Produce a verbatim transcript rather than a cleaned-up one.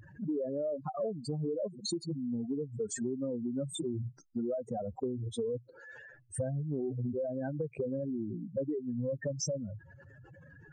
يعني حقهم صح، ولا فرصتهم موجوده في برشلونه وبينافسوا دلوقتي على كل البطولات فاهم. يعني عندك كمال بادئ من هو كام سنه